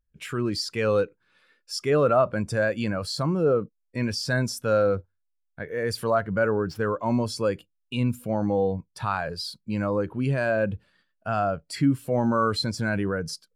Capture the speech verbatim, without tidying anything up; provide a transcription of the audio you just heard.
truly scale it, scale it up into, you know, some of the, in a sense, the, I guess for lack of better words, they were almost like informal ties. You know, like we had uh, two former Cincinnati Reds